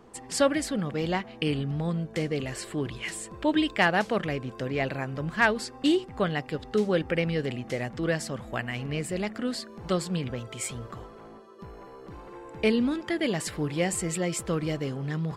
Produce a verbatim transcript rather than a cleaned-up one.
sobre su novela El Monte de las Furias, publicada por la editorial Random House y con la que obtuvo el Premio de Literatura Sor Juana Inés de la Cruz dos mil veinticinco. El Monte de las Furias es la historia de una mujer